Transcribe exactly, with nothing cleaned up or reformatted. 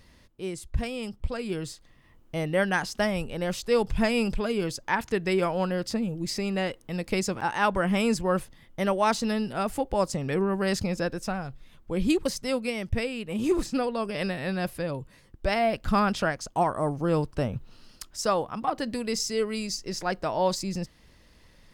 is paying players and they're not staying, and they're still paying players after they are on their team. We've seen that in the case of Albert Haynesworth and the Washington uh, football team. They were the Redskins at the time, where he was still getting paid and he was no longer in the N F L. Bad contracts are a real thing. So I'm about to do this series. It's like the all season.